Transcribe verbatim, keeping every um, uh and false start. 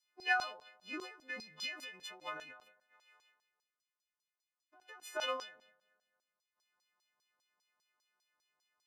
No, you have been given to one another. Let them settle in.